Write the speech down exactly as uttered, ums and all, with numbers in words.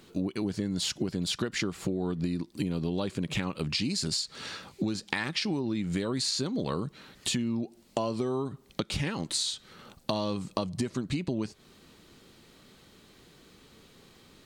w- within the, within Scripture for the you know the life and account of Jesus was actually very similar to other accounts of of different people with